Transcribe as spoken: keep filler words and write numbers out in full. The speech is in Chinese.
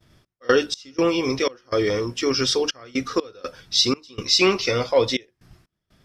而其中一名调查员就是搜查一课的刑警新田浩介。